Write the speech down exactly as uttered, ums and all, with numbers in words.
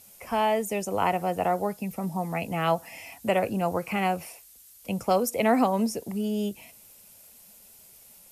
'cause there's a lot of us that are working from home right now that are, you know, we're kind of enclosed in our homes. We